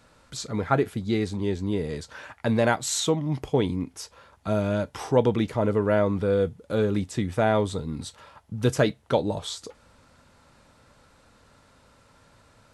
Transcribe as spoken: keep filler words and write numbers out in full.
and we had it for years and years and years. And then at some point, uh, probably kind of around the early two thousands, the tape got lost.